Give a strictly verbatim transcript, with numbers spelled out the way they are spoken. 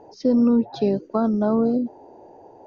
se n'ukekwa na we